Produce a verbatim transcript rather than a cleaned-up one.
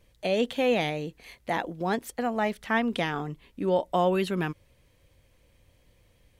aka that once-in-a-lifetime gown you will always remember.